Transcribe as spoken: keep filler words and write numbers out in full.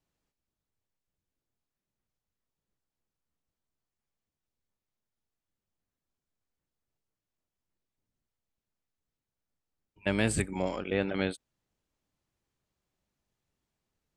نماذج، مو اللي هي نماذج.